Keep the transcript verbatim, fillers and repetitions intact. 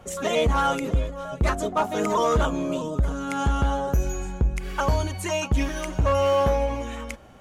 Explain how you got to buff and hold on me. I wanna take you home.